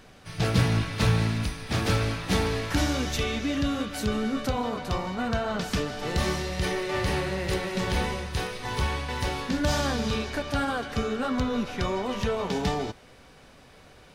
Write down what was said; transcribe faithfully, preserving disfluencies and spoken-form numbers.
表情